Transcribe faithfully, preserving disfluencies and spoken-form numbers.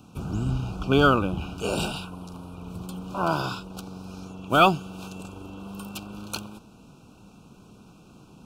Clearly. Yeah. Uh, well,